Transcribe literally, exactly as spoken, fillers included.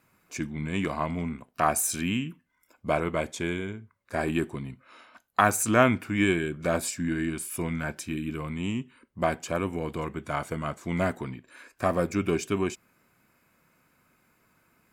چگونه یا همون قصری برای بچه تهیه کنیم. اصلا توی دستشویی سنتی ایرانی بچه رو وادار به دفع مدفوع نکنید. توجه داشته باشید